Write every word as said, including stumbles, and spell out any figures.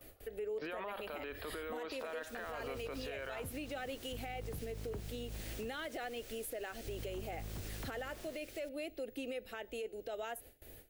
विरोध कर रहे हैं। भारतीय विदेश मंत्रालय ने भी एडवाइजरी जारी की है जिसमें तुर्की ना जाने की सलाह दी गई है। हालात को देखते हुए तुर्की में भारतीय दूतावास